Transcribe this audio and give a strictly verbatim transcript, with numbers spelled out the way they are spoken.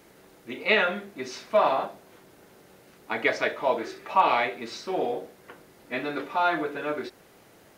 The M is Fa. I guess I'd call this pi is Sol. And then the pi with another